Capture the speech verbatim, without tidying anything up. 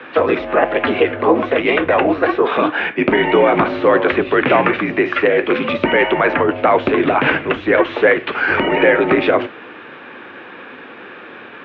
Só explota que responsa e ainda usa sorra. Me perdoa a má sorte, a ser portal me fiz de certo. Hoje desperto mais mortal, sei lá, não sei ao certo. O eterno déjà vu.